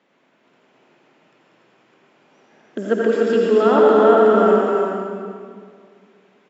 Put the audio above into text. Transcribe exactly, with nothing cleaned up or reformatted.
Запусти бла-бла-бла.